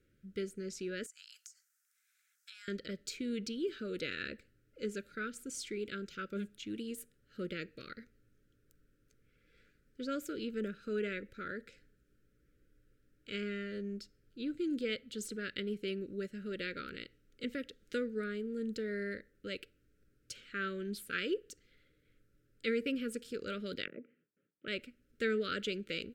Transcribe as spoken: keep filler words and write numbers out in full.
Business U S eight. And a two D Hodag is across the street on top of Judy's Hodag Bar. There's also even a Hodag Park, and you can get just about anything with a Hodag on it. In fact, the Rhinelander, like, town site, everything has a cute little Hodag. Like, their lodging thing